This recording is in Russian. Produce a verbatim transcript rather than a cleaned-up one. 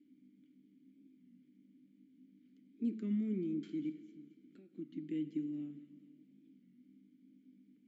Никому не интересно, как у тебя дела.